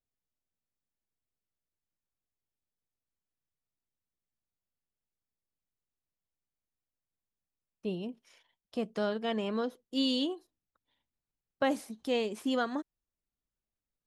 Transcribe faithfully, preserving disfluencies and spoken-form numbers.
Sí, que todos ganemos y pues que si vamos